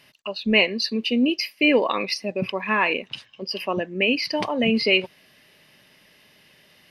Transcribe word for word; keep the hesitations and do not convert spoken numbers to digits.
Als mens moet je niet veel angst hebben voor haaien, want ze vallen meestal alleen zeven.